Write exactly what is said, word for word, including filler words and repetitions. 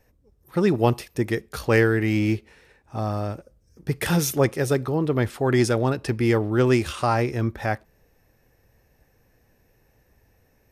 really wanting to get clarity, uh, because like, as I go into my forties, I want it to be a really high impact